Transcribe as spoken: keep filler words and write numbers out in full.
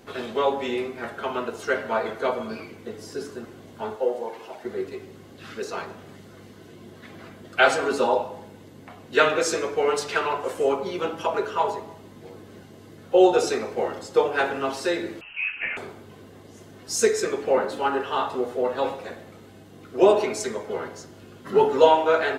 and well-being have come under threat by a government insistent on overpopulating this island. As a result, younger Singaporeans cannot afford even public housing. Older Singaporeans don't have enough savings. Sick Singaporeans find it hard to afford healthcare. Working Singaporeans work longer and